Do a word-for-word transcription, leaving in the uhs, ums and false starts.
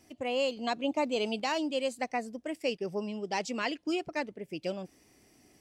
Para ele, na brincadeira, me dá o endereço da casa do prefeito, eu vou me mudar de Malicuia para casa do prefeito. Eu não